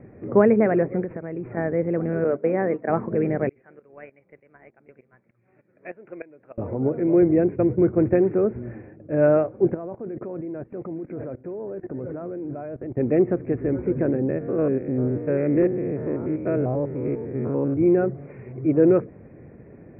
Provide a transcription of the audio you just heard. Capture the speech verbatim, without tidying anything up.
¿Cuál es la evaluación que se realiza desde la Unión Europea del trabajo que viene realizando Uruguay en este tema de cambio climático? Es un tremendo trabajo, muy, muy bien, estamos muy contentos. Uh, un trabajo de coordinación con muchos actores, como saben, varias intendencias que se implican en eso, se coordina y de nuestro